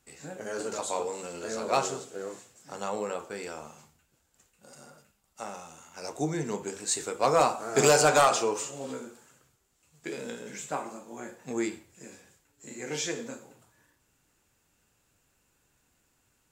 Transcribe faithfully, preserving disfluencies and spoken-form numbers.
Eso estaba hablando en esa casa, andavano poi a, a, alla comune perché si fa pagare per le case. Giustamente come è. Oui. E recente